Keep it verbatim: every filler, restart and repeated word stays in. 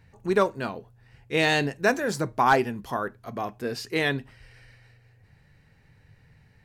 We don't know. And then there's the Biden part about this. And